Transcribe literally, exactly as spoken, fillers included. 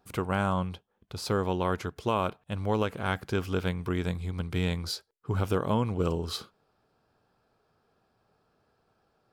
moved around to serve a larger plot and more like active, living, breathing human beings who have their own wills.